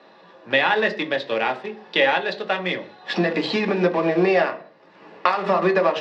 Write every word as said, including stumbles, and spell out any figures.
Με άλλες τιμές στο ράφι και άλλες στο ταμείο. Στην επιχείρηση με την επωνυμία ΑΒ